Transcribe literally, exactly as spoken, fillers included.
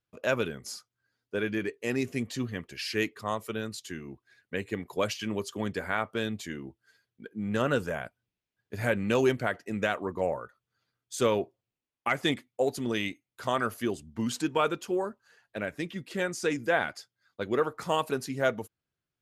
evidence that it did anything to him to shake confidence, to make him question what's going to happen, to none of that. It had no impact in that regard. So I think ultimately Conor feels boosted by the tour, and I think you can say that, like whatever confidence he had before